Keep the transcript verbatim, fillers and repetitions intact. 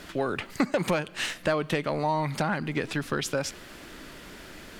word. But that would take a long time to get through First Thessalonians.